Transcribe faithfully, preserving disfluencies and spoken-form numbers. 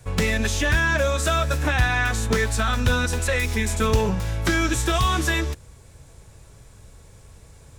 In the shadows of the past, where time doesn't take its toll, through the storms and